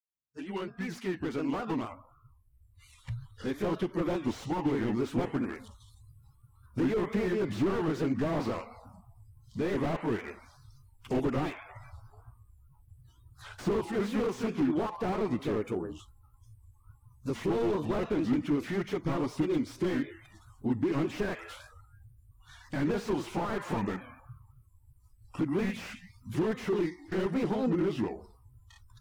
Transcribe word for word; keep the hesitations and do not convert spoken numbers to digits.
The U N peacekeepers in Lebanon. They failed to prevent the smuggling of this weaponry. The European observers in Gaza, they evaporated overnight. So if Israel simply walked out of the territories, the flow of weapons into a future Palestinian state would be unchecked. And missiles fired from it could reach virtually every home in Israel.